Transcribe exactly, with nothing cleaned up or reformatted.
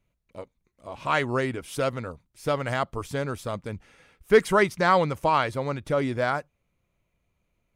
a, a high rate of seven or seven and a half percent or something. Fixed rates now in the fives. I want to tell you that.